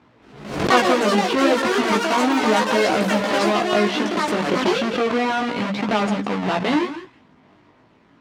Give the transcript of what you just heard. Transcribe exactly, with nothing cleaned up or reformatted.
He became the founding director of the NOAA Ocean Acidification Program in two thousand eleven.